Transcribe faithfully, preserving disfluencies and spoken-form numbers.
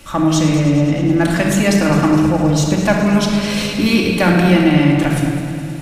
Trabajamos en emergencias, trabajamos juego y espectáculos y también en tráfico.